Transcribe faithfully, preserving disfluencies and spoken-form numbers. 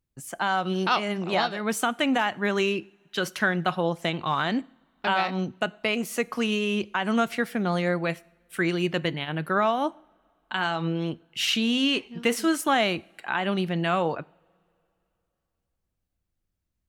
Um, oh, and yeah, there was something that really just turned the whole thing on. Okay. Um, but basically, I don't know if you're familiar with Freely the Banana Girl. Um, she, this was like, I don't even know,